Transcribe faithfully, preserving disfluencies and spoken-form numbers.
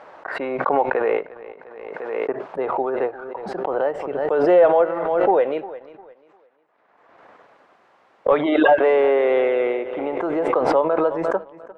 sí, como que de, de, de, de, de juvenil, ¿cómo se podrá decir? Pues de amor, amor juvenil. Oye, ¿y la de quinientos días con Summer, la has visto?